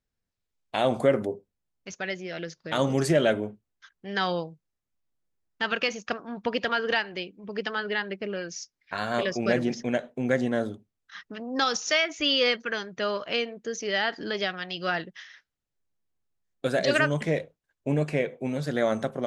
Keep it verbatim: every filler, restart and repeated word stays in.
Ah, un cuervo. Es parecido a los Ah, un cuervos. murciélago. No, no, porque sí es como un poquito más grande, un poquito más grande que los, que Ah, los un gallin, cuervos. una, un gallinazo. No sé si de pronto en tu ciudad lo llaman igual. O sea, Yo es creo uno que, uno que uno se levanta por